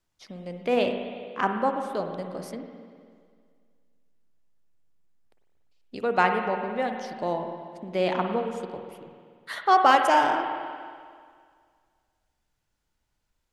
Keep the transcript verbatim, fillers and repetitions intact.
죽는데 안 먹을 수 없는 것은? 이걸 많이 먹으면 죽어. 근데 안 먹을 수가 없어. 아, 맞아.